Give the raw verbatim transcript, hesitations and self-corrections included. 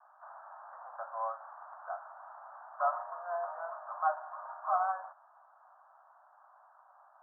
quatorze, exato. Caminhando,